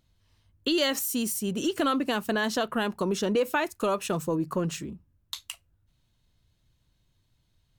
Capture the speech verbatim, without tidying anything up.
E F C C, the Economic and Financial Crime Commission, they fight corruption for we country.